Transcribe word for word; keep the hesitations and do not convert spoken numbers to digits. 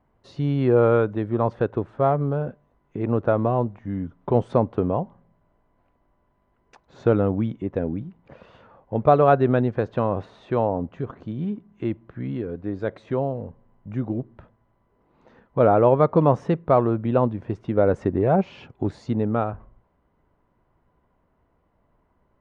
Si euh, des violences faites aux femmes, et notamment du consentement, seul un oui est un oui. On parlera des manifestations en Turquie et puis euh, des actions du groupe. Voilà, alors on va commencer par le bilan du festival A C D H au cinéma